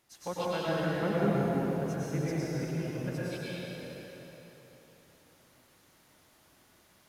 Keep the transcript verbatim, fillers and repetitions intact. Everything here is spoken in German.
Das Fortschreiten der Bevölkerung als das Lebensmittel festgestellt.